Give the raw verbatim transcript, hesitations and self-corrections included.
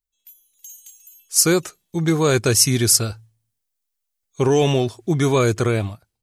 Сет убивает Осириса. Ромул убивает Рема.